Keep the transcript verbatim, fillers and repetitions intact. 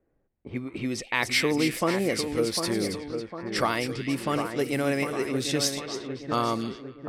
he he was actually funny as opposed to trying to be funny. Like, you know what I mean? It was just um,